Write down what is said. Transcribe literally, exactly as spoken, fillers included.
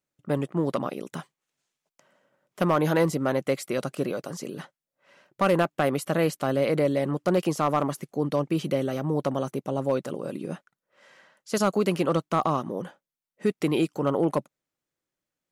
Mennyt muutama ilta. Tämä on ihan ensimmäinen teksti, jota kirjoitan sillä. Pari näppäimistä reistailee edelleen, mutta nekin saa varmasti kuntoon pihdeillä ja muutamalla tipalla voiteluöljyä. Se saa kuitenkin odottaa aamuun. Hyttini ikkunan ulkopuolella